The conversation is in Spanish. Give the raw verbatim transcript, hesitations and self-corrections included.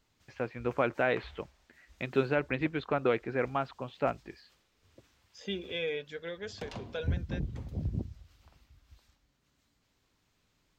está haciendo falta esto. Entonces al principio es cuando hay que ser más constantes. Sí, eh, yo creo que estoy totalmente